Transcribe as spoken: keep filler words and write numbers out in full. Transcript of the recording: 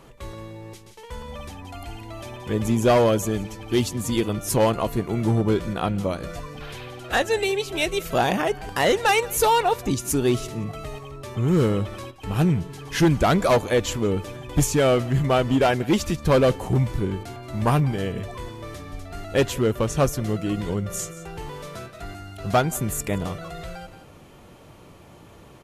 Wenn Sie sauer sind, richten Sie Ihren Zorn auf den ungehobelten Anwalt. Also nehme ich mir die Freiheit, all meinen Zorn auf dich zu richten. Äh, Mann, schönen Dank auch, Edgeworth. Bist ja mal wieder ein richtig toller Kumpel. Mann, ey. Edgeworth, was hast du nur gegen uns? Wanzenscanner.